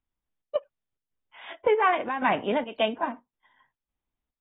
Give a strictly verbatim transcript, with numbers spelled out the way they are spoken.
Thế sao lại ba mảnh, ý là cái cánh quạt